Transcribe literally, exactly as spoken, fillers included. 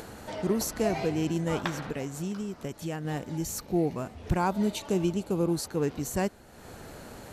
Русская балерина из Бразилии Татьяна Лескова, правнучка великого русского писателя